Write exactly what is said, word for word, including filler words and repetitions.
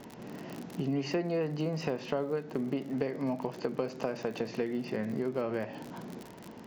in recent years jeans have struggled to beat back more comfortable styles such as leggings and yoga wear